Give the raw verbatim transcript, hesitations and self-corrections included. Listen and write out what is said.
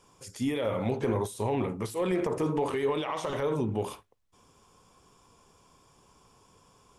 كتيرة ممكن ارصهم لك، بس قول لي انت بتطبخ ايه، قول لي عشر حاجات تطبخها.